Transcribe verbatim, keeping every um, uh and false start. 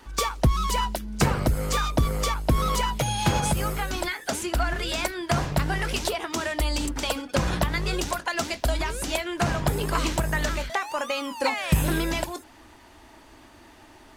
Sigo caminando, sigo riendo. Hago lo que quiera, muero en el intento. A nadie le importa lo que estoy haciendo. Lo único que importa es lo que está por dentro. A mí me gusta.